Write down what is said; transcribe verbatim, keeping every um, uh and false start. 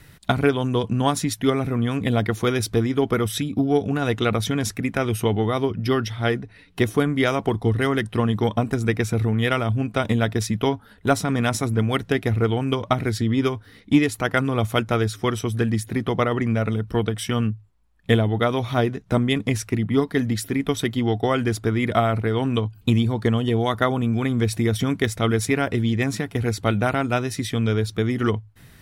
Arredondo no asistió a la reunión en la que fue despedido, pero sí hubo una declaración escrita de su abogado George Hyde que fue enviada por correo electrónico antes de que se reuniera la junta, en la que citó las amenazas de muerte que Arredondo ha recibido y destacando la falta de esfuerzos del distrito para brindarle protección. El abogado Hyde también escribió que el distrito se equivocó al despedir a Arredondo y dijo que no llevó a cabo ninguna investigación que estableciera evidencia que respaldara la decisión de despedirlo.